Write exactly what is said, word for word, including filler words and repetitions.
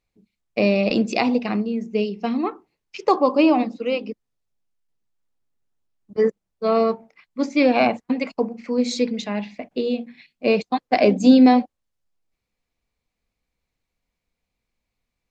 آه انت اهلك عاملين ازاي، فاهمه؟ في طبقيه عنصريه جدا. بالظبط. بصي آه، عندك حبوب في وشك، مش عارفه ايه، آه شنطه قديمه.